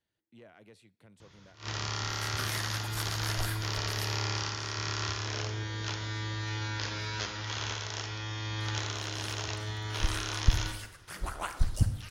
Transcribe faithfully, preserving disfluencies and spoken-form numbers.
Yeah, I guess you're kind of talking about.